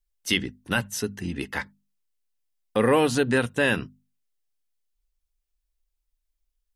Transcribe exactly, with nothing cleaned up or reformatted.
девятнадцатый века. Роза Бертен.